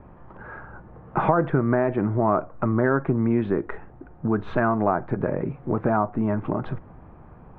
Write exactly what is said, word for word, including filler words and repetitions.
hard to imagine what American music would sound like today without the influence of